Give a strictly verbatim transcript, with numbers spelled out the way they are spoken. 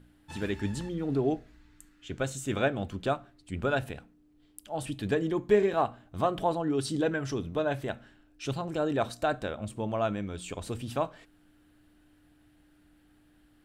qui valait que dix millions d'euros. Je sais pas si c'est vrai, mais en tout cas, c'est une bonne affaire. Ensuite, Danilo Pereira, vingt-trois ans lui aussi, la même chose, bonne affaire. Je suis en train de regarder leurs stats en ce moment-là, même sur SoFIFA.